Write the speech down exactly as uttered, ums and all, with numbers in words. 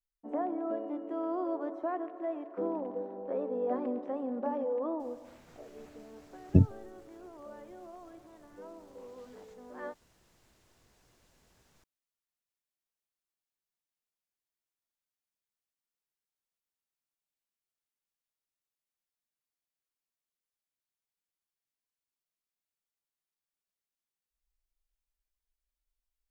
Tell you what to do, but try to play it cool. Baby, I ain't playing by your rules.